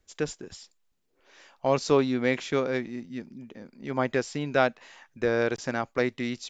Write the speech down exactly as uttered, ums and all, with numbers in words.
Let's test this. Also, you make sure uh, you, you you might have seen that there is an apply to each